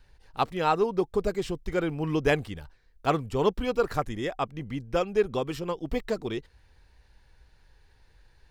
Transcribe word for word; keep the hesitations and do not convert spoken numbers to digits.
আপনি আদৌ দক্ষতাকে সত্যিকারের মূল্য দেন কিনা, কারণ জনপ্রিয়তার খাতিরে আপনি বিদ্বানদের গবেষণা উপেক্ষা করে